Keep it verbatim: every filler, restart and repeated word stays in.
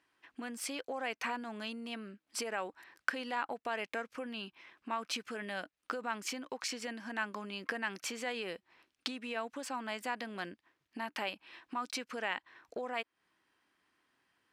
मोनसे अरायथा नङै नेम जेराव खैला अपारेटरफोरनि मावथिफोरनो गोबांसिन अक्सिजेन होनांगौनि गोनांथि जायो, गिबियाव फोसावनाय जादोंमोन, नाथाय मावथिफोरा अराय